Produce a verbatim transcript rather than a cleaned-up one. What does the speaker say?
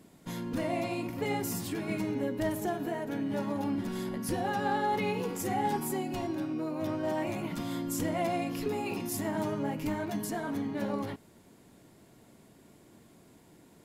Make this dream the best I've ever known. Dirty dancing in the moonlight. Take me down like I'm a domino.